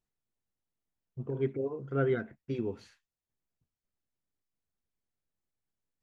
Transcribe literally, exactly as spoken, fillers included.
un poquito radiactivos.